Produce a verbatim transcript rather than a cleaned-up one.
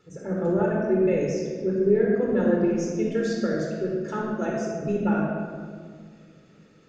Are melodically based, with lyrical melodies interspersed with complex bebop.